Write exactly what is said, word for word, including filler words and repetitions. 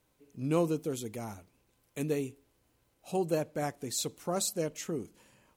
know that there's a God. And they hold that back. They suppress that truth.